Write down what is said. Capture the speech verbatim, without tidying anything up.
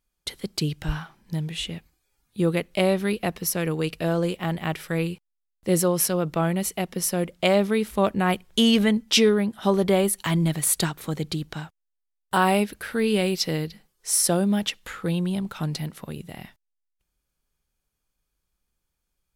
to the deeper membership. You'll get every episode a week early and ad-free. There's also a bonus episode every fortnight, even during holidays. I never stop for the deeper. I've created so much premium content for you there.